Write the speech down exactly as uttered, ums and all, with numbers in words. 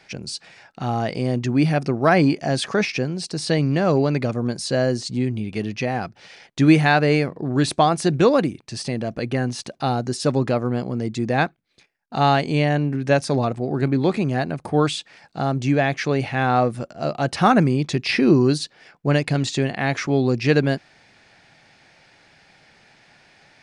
Uh, and do we have the right as Christians to say no when the government says you need to get a jab? Do we have a responsibility to stand up against uh, the civil government when they do that? Uh, and that's a lot of what we're going to be looking at. And of course, um, do you actually have uh, autonomy to choose when it comes to an actual legitimate